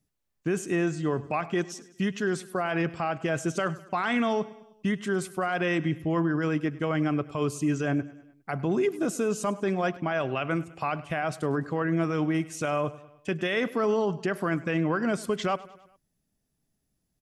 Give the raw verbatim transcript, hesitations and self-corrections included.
This is your Buckets Futures Friday podcast. It's our final Futures Friday before we really get going on the postseason. I believe this is something like my eleventh podcast or recording of the week. So today, for a little different thing, we're going to switch it up.